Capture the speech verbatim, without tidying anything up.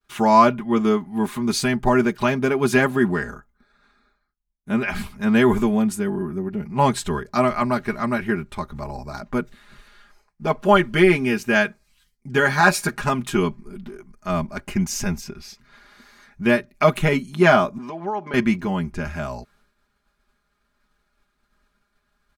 fraud were the were from the same party that claimed that it was everywhere, and and they were the ones that were that were doing. Long story. I don't. I'm not gonna. I'm not here to talk about all that. But the point being is that there has to come to a um, a consensus that okay, yeah, the world may be going to hell.